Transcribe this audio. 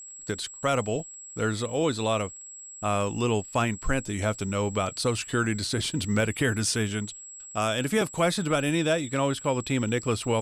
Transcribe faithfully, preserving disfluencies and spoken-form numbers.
that's credible. There's always a lot of uh, little fine print that you have to know about Social Security decisions, Medicare decisions. Uh, and if you have questions about any of that, you can always call the team at Nicholas Wealth.